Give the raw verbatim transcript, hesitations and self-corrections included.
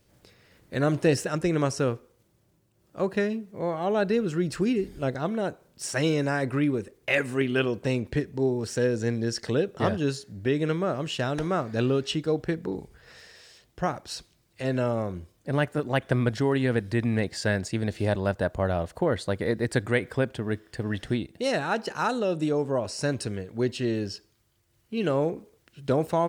And I'm, th- I'm thinking to myself, okay, well, all I did was retweet it. Like, I'm not saying I agree with every little thing Pitbull says in this clip. Yeah. I'm just bigging him up. I'm shouting him out. That little Chico Pitbull. Props. And um and like the like the majority of it didn't make sense, even if you had left that part out. Of course, like it, it's a great clip to re- to retweet. Yeah, I, I love the overall sentiment, which is, you know, don't fall